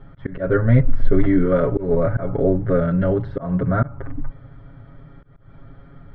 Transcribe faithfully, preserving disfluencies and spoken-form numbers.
together mate, so you uh, will have all the nodes on the map.